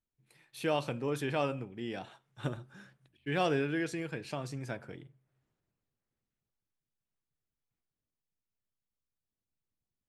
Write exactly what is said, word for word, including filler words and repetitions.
需要很多学校的努力啊，学校得对这个事情很上心才可以。